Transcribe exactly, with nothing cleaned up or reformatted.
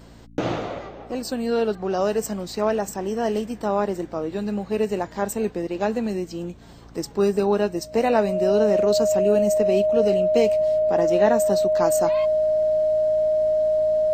El sonido de los voladores anunciaba la salida de Lady Tavares del pabellón de mujeres de la cárcel El Pedregal de Medellín. Después de horas de espera, la vendedora de rosas salió en este vehículo del IMPEC para llegar hasta su casa.